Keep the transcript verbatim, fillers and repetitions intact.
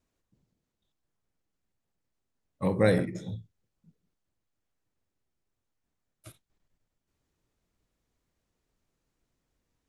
Vamos para isso.